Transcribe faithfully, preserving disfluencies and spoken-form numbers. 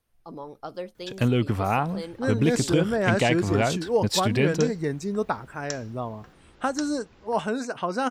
En leuke verhalen. We blikken terug en kijken vooruit met studenten. 眼睛都打开了，你知道吗？他就是哇，很好像